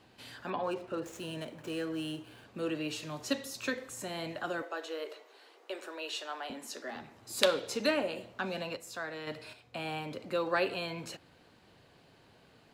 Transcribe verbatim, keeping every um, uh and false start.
I'm always posting daily motivational tips, tricks, and other budget information on my Instagram. So today I'm gonna get started and go right into